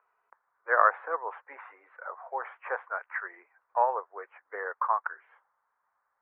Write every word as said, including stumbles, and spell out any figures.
There are several species of horse chestnut tree, all of which bear conkers.